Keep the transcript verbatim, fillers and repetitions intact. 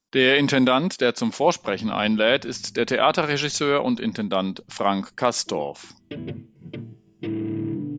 Der Intendant, der zum Vorsprechen einlädt, ist der Theaterregisseur und Intendant Frank Castorf.